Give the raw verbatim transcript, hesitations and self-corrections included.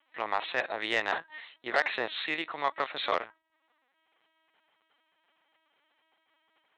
diplomar-se a Viena i va exercir-hi com a professor.